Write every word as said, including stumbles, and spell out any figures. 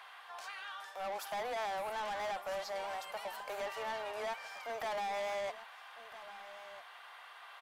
Me gustaría de alguna manera poder ser un espejo, porque yo al final mi vida nunca la he...